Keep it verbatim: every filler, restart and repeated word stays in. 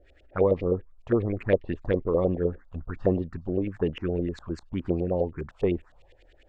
However, Durham kept his temper under and pretended to believe that Julius was speaking in all good faith.